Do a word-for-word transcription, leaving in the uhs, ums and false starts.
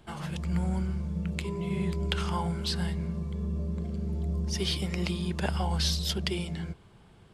Er wird nun genügend Raum sein, sich in Liebe auszudehnen.